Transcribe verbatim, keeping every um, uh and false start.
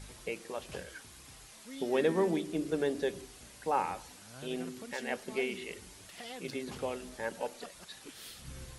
a cluster. So whenever we implement a class in an application, it is called an object.